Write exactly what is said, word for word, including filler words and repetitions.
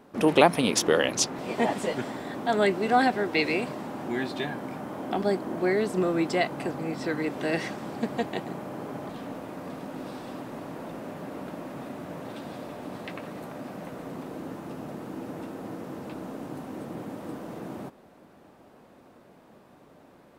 Total glamping experience. Yeah, that's it. I'm like, we don't have our baby. Where's Jack? I'm like, where's Moby Dick? Because we need to read the...